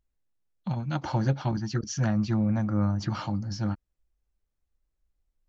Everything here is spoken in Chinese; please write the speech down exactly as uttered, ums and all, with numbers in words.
哦，那跑着跑着就自然就那个就好了是吧？